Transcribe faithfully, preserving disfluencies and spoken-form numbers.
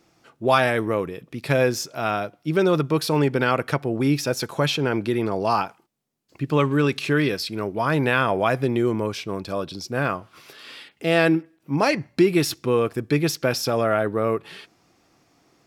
why I wrote it, because uh, even though the book's only been out a couple weeks, that's a question I'm getting a lot. People are really curious, you know, why now? Why the new Emotional Intelligence now? And my biggest book, the biggest bestseller I wrote,